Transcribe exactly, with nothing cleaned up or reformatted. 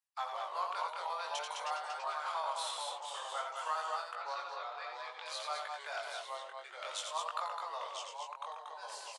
I will not acknowledge crime in my house, for when crime and crime is like death, it does not conquer love.